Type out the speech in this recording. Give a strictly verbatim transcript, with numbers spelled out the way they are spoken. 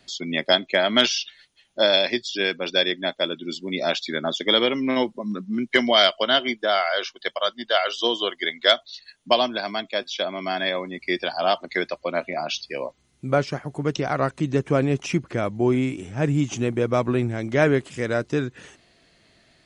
سونیەکان کە ئەمەش هیچ بەشداریەک ناکات لە دروستبوونی ئاشتی لە ناوچەکە. لەبەر من پێم وایە قۆناغی داعش و تێپەڕاندنی داعش زۆر زۆر گرنگە، بەڵام لە هەمان کاتیشە ئەمە مانای ئەوە نییە کە ئیتر عێراق بکەوێتە قۆناغی ئاشتیەوە. باشە حکوومەتی عێراقی دەتوانێت چی بکە بۆی هەر هیچ نەبێ با بڵین هەنگاوێک خێراتر